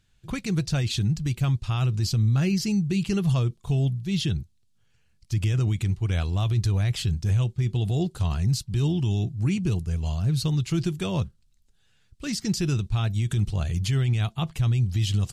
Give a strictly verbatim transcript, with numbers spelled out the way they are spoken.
Quick invitation to become part of this amazing beacon of hope called Vision. Together we can put our love into action to help people of all kinds build or rebuild their lives on the truth of God. Please consider the part you can play during our upcoming Vision